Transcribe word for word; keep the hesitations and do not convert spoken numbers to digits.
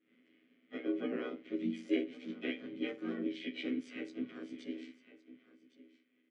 Overall, for the sixth, the year restrictions has been positive.